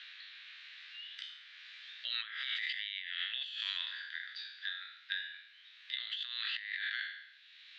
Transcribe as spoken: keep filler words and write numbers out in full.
om mee te creëren los van wat er gebeurt. En, en die omstandigheden